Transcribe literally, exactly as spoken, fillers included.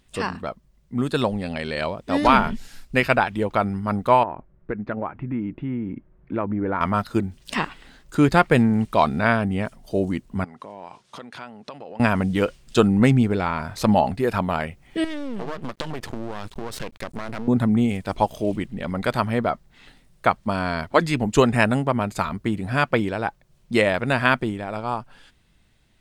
จนแบบไม่รู้จะลงยังไงแล้วแต่ว่าในขณะเดียวกันมันก็เป็นจังหวะที่ดีที่เรามีเวลามากขึ้นค่ะคือถ้าเป็นก่อนหน้านี้โควิดมันก็ค่อนข้างต้องบอกว่างานมันเยอะจนไม่มีเวลาสมองที่จะทำอะไรเพราะว่ามันต้องไปทัวร์ทัวร์เสร็จกลับมาทำนู่นทำนี่แต่พอโควิดเนี่ยมันก็ทำให้แบบกลับมาเพราะจริงผมชวนแทนตั้งประมาณสามปีถึงห้าปีแล้วแหละแย่ไปนะห้าปีแล้วแล้วก็